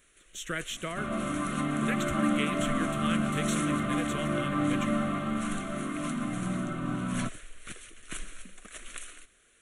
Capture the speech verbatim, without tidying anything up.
Stretch start. The next twenty games are your time to take some of these minutes off non-pitching.